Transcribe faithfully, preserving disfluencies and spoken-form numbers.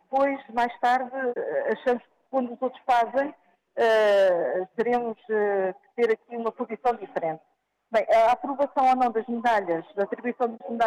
depois, mais tarde, achamos que quando os outros fazem, uh, teremos uh, que ter aqui uma posição diferente. Bem, a aprovação ou não das medalhas, a atribuição das medalhas,